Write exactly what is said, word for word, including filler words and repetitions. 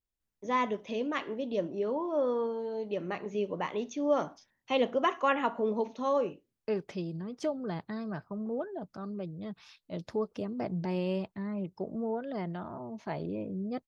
ra được thế mạnh với điểm yếu, điểm mạnh gì của bạn ấy chưa? Hay là cứ bắt con học hùng hục thôi? Ừ, thì nói chung là ai mà không muốn là con mình nha, thua kém bạn bè, ai cũng muốn là nó phải nhất